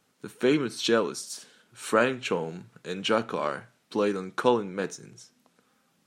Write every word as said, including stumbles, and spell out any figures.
The famous cellists Frank Thom and Jacquard played on Colin Metzins.